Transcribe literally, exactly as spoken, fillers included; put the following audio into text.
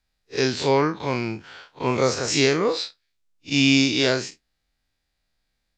el sol con, con rascacielos y, y así.